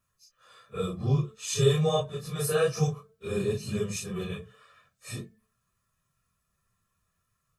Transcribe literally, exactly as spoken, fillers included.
E, bu şey muhabbeti mesela çok e, etkilemişti beni. Fi